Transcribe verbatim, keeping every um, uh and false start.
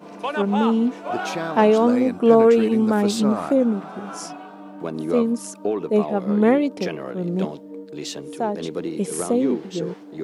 For me, I only glory in my infirmities, when you since have all the they power, have merited for me don't listen to such anybody a around you. So